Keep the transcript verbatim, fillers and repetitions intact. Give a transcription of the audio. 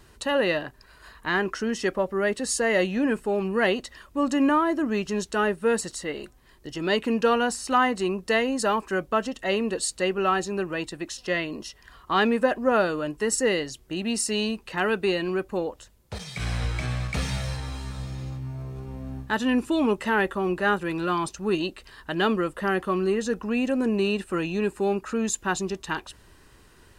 Telia, and cruise ship operators say a uniform rate will deny the region's diversity. The Jamaican dollar sliding days after a budget aimed at stabilising the rate of exchange. I'm Yvette Rowe, and this is B B C Caribbean Report. At an informal CARICOM gathering last week, a number of CARICOM leaders agreed on the need for a uniform cruise passenger tax.